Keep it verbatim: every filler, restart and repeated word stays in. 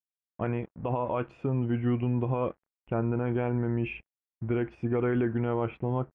Hani daha açsın, vücudun daha kendine gelmemiş, direkt sigarayla güne başlamak